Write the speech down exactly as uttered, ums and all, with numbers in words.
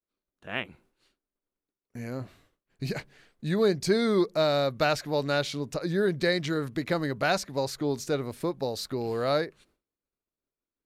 Dang. Yeah. Yeah. You went to uh, basketball national. T- you're in danger of becoming a basketball school instead of a football school, right?